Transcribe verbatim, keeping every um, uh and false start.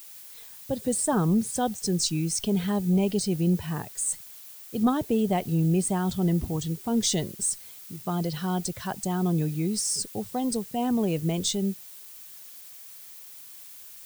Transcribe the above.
But for some, substance use can have negative impacts. It might be that you miss out on important functions, you find it hard to cut down on your use, or friends or family have mentioned